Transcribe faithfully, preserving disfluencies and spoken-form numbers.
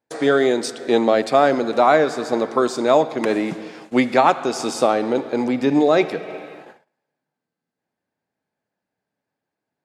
experienced in my time in the diocese on the personnel committee, we got this assignment and we didn't like it.